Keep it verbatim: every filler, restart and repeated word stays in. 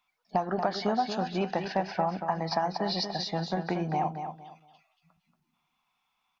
L'agrupació va sorgir per fer front a les altres estacions del Pirineu.